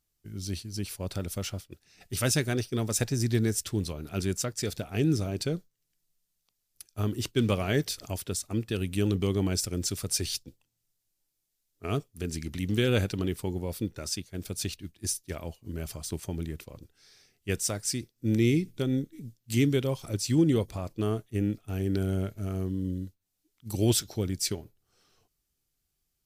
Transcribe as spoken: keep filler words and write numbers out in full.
sich, sich Vorteile verschaffen. Ich weiß ja gar nicht genau, was hätte sie denn jetzt tun sollen? Also jetzt sagt sie auf der einen Seite, ähm, ich bin bereit, auf das Amt der regierenden Bürgermeisterin zu verzichten. Ja, wenn sie geblieben wäre, hätte man ihr vorgeworfen, dass sie keinen Verzicht übt, ist ja auch mehrfach so formuliert worden. Jetzt sagt sie, nee, dann gehen wir doch als Juniorpartner in eine ähm, große Koalition.